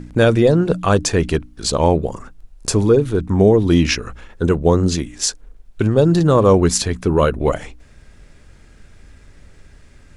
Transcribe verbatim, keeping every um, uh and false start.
Now the end, I take it, is all one, to live at more leisure and at one's ease. But men do not always take the right way.